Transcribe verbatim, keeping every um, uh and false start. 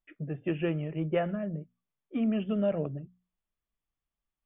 к достижению региональной и международной